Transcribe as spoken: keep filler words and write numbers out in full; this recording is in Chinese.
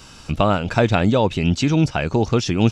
方案开展药品集中采购和使用